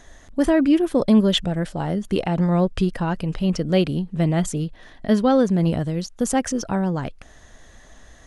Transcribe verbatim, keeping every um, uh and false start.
With our beautiful English butterflies, the admiral, peacock, and painted lady, Vanessae, as well as many others, the sexes are alike.